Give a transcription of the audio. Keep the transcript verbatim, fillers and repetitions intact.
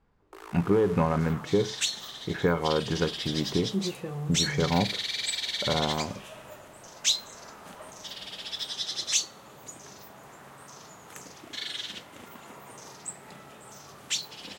On peut être dans la même pièce et faire euh, des activités différentes. différentes. Euh,